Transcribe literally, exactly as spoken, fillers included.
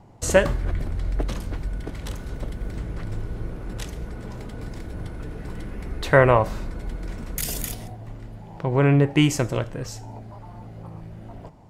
Set. Turn off. But wouldn't it be something like this?